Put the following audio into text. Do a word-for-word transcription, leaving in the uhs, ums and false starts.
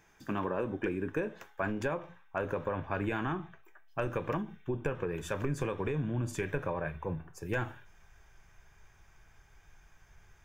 பண்ணக்கூடாது, புக்கில் இருக்குது. பஞ்சாப், அதுக்கப்புறம் ஹரியானா, அதுக்கப்புறம் உத்தரப்பிரதேஷ் அப்படின்னு சொல்லக்கூடிய மூணு ஸ்டேட்டை கவர் ஆகிருக்கும். சரியா?